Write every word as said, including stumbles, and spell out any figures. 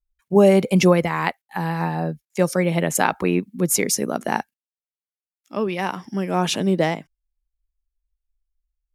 would enjoy that, uh, feel free to hit us up. We would seriously love that. Oh, yeah. Oh, my gosh. Any day.